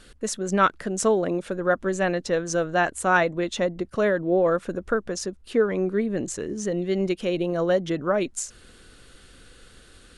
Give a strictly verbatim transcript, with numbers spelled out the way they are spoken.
This was not consoling for the representatives of that side which had declared war for the purpose of curing grievances and vindicating alleged rights.